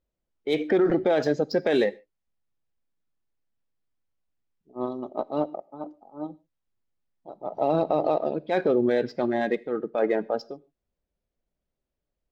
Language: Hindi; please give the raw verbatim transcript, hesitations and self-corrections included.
एक करोड़ रुपए आ जाए सबसे पहले। आ, आ, आ, आ, आ, आ, आ, आ, आ, आ, क्या करूं मैं यार इसका, मैं यार एक करोड़ रुपए आ गया मेरे पास तो।